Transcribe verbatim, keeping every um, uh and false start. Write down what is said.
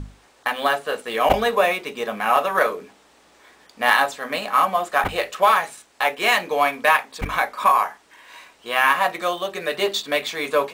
unless it's the only way to get them out of the road. Now, as for me, I almost got hit twice, again going back to my car. Yeah, I had to go look in the ditch to make sure he's okay.